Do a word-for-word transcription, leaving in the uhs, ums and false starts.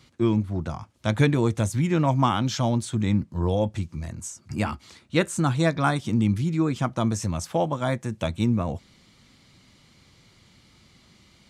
irgendwo da. Dann könnt ihr euch das Video nochmal anschauen zu den Raw Pigments. Ja, jetzt nachher gleich in dem Video, ich habe da ein bisschen was vorbereitet, da gehen wir auch